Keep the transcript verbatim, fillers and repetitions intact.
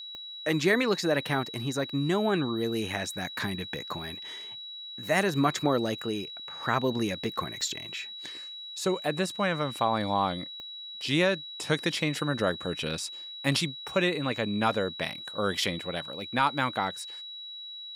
And Jeremy looks at that account and he's like, no one really has that kind of Bitcoin. That is much more likely probably a Bitcoin exchange. So at this point, if I'm following along, Gia took the change from her drug purchase and she put it in like another bank or exchange, whatever, like not Mt. Gox.